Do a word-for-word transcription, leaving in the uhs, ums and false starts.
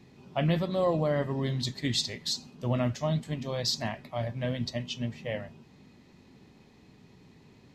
I'm never more aware of a room's acoustics, though when I'm trying to enjoy a snack I have no intention of sharing.